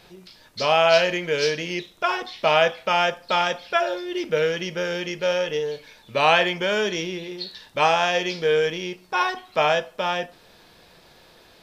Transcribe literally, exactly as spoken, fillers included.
Biting birdie, bite, bite, bite, bite, birdie, birdie, birdie, birdie, biting birdie, biting birdie, bite, bite, bite.